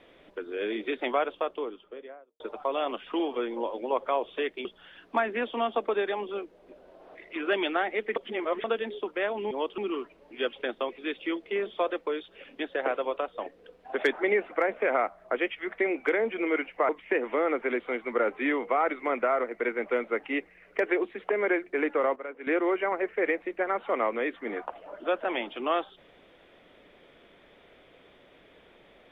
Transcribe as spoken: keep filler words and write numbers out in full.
Quer dizer, existem vários fatores, feriado, você está falando, chuva em algum local seco, mas isso nós só poderemos examinar efetivamente quando a gente souber o número, outro número de abstenção que existiu, que só depois de encerrada a votação. Perfeito. Ministro, para encerrar, a gente viu que tem um grande número de partidos observando as eleições no Brasil, vários mandaram representantes aqui. Quer dizer, o sistema eleitoral brasileiro hoje é uma referência internacional, não é isso, ministro? Exatamente. Nós